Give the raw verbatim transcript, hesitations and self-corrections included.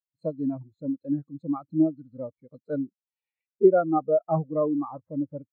ሰዲና ሰማዕተናኩም ሰማዕትና ዝርዝራት ይቀጥል ኢራን በአህጉራዊ ማዕርፎ ነፈርቲ